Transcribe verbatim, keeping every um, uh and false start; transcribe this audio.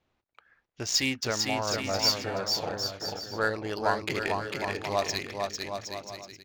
The seeds are more or less rarely elongated, elongated, glossy, glossy, glossy, glossy.